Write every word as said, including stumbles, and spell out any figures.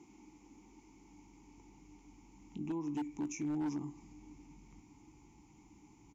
Дождик, почему же?